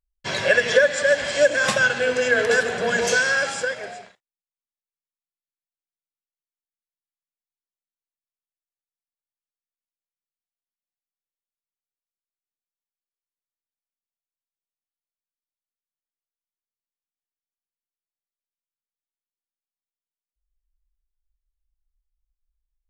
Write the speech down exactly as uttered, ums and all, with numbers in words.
And the judge said it's good. How about a milliliter, eleven point five seconds?